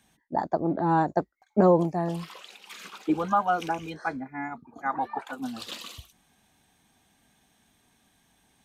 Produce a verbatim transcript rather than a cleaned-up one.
đã tập tập đồn từ thì muốn mong đang miên phanh nhà ha cao một cục thân này